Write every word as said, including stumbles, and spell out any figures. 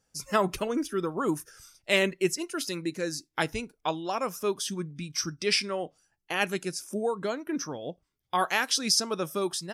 is now going through the roof. And it's interesting because I think a lot of folks who would be traditional advocates for gun control are actually some of the folks